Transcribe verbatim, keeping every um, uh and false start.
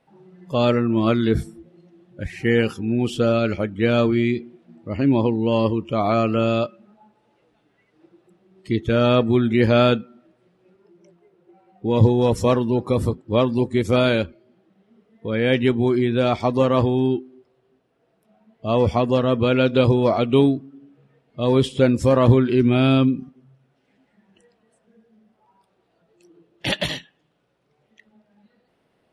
قال المؤلف الشيخ موسى الحجاوي رحمه الله تعالى: كتاب الجهاد، وهو فرض فرض كفاية، ويجب إذا حضره أو حضر بلده عدو أو استنفره الإمام